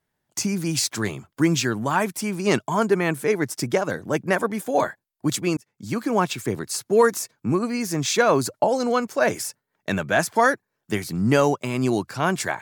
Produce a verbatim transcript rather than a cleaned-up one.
T V Stream brings your live T V and on-demand favorites together like never before, which means you can watch your favorite sports, movies, and shows all in one place. And the best part? There's no annual contract.